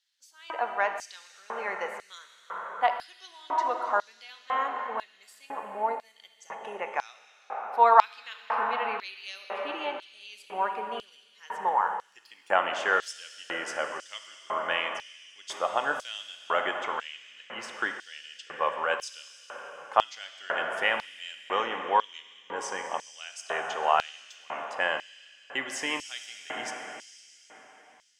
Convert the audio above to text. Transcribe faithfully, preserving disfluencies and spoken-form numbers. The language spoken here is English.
site of Redstone earlier this month that could belong to a Carbondale man who went missing more than a decade ago. For Rocky Mountain Community Radio, K D N K's Morgan Neely has more. Pitkin County Sheriff's deputies have recovered the remains, which the hunter found in rugged terrain in the East Creek drainage above Redstone. Contractor and family man William Worley went missing on the last day of July in twenty ten. He was seen hiking the east